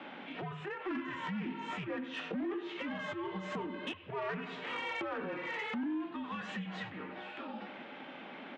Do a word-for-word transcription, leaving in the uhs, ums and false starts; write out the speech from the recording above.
Você vai dizer se as cores que usamos são iguais para todos os sentimentos.